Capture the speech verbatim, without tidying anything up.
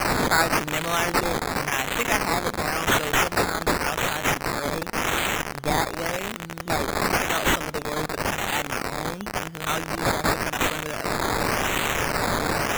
try to memorize it, and I think I have it down, so sometimes I'll try to pray that way, mm-hmm. like write out some of the words, but kind of add my own. Mm-hmm. I'll use that to kind of render that.